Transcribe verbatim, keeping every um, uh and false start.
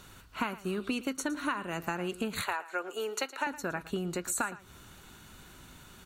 Heddiw bydd y tymheredd ar ei uchaf rhwng un deg pedwar ac un deg saith.